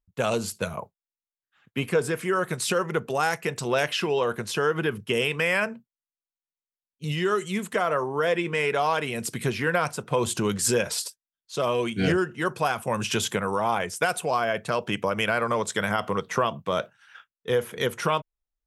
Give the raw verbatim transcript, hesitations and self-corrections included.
does, though. Because if you're a conservative black intellectual or a conservative gay man, you're you've got a ready-made audience because you're not supposed to exist. So yeah. your your platform is just going to rise. That's why I tell people, I mean, I don't know what's going to happen with Trump, but if if Trump